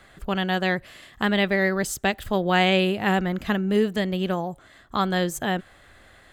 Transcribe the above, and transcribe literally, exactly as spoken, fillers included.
with one another um, in a very respectful way um, and kind of move the needle on those um,